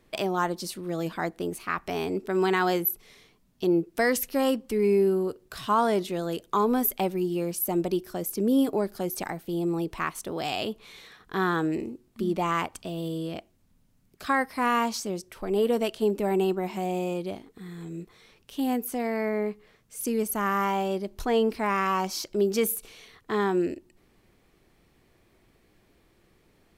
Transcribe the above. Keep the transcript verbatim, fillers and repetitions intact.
A lot of just really hard things happened. From when I was in first grade through college, really, almost every year somebody close to me or close to our family passed away. Um, be that a car crash, there's a tornado that came through our neighborhood, um, cancer, suicide, plane crash. I mean, just um,